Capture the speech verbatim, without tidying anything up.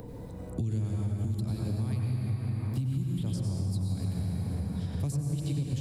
Oder Blut allgemein, wie Blutplasma und so weiter. Was ein wichtiger